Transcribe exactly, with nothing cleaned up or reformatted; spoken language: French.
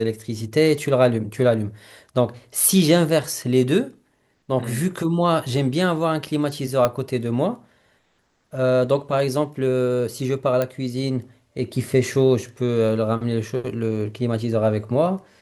d'électricité et tu le rallumes, tu l'allumes. Donc, si j'inverse les deux, donc Hmm. vu que moi, j'aime bien avoir un climatiseur à côté de moi, euh, donc par exemple, euh, si je pars à la cuisine et qu'il fait chaud, je peux euh, le ramener le, chaud- le climatiseur avec moi.